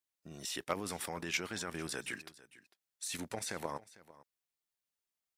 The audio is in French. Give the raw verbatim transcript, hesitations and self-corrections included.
N'initiez pas vos enfants à des jeux réservés aux adultes. Si vous pensez avoir un